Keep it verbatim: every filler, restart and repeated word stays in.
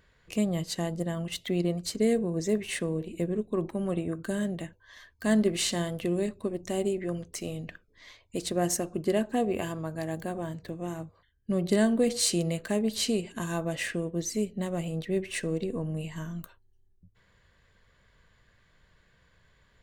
Kenya kyagira ngu kitwire nikireebuuza ebicoori ebirikuruga omuri Uganda kandi bishangirwe ku bitari by'omutindo ekibaasa kugira akabi aha magara g'abantu baabo. Noogira ngu eki kiine kabi ki aha bashuubuzi n'abahingi b'ebicoori omu ihanga?